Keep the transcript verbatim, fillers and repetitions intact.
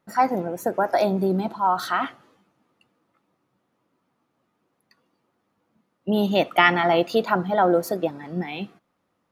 ใครถึงรู้สึกว่าตัวเองดีไม่พอคะมีเหตุการณ์อะไรที่ทำให้เรารู้สึกอย่างนั้นไหม